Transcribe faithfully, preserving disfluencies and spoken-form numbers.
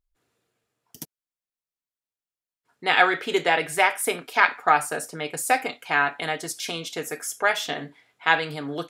Now I repeated that exact same cat process to make a second cat, and I just changed his expression, having him look